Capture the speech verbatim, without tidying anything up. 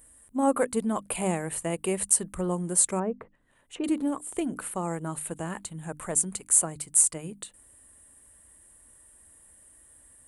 Margaret did not care if their gifts had prolonged the strike. She did not think far enough for that in her present excited state.